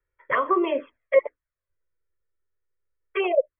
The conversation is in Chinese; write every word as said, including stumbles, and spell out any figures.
然后后面对